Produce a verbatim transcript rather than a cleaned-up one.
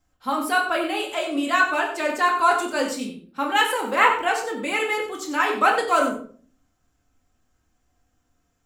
हमसभ पहिनहि एहि मीरा पर चर्चा कऽ चुकल छी! हमरासँ वैह प्रश्न बेर बेर पुछनाइ बन्द करू।